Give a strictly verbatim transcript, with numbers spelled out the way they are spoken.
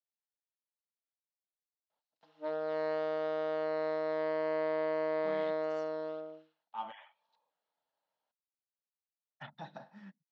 Pues, a ver.